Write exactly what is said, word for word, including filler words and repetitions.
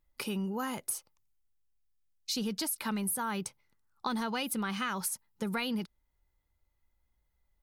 soaking wet. She had just come inside. On her way to my house, the rain had